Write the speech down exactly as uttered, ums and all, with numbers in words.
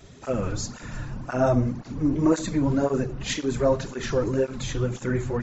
pose. Um, most of you will know that she was relatively short-lived. She lived thirty-four